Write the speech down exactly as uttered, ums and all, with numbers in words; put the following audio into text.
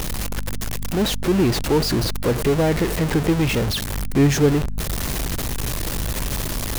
Most police forces were divided into divisions, usually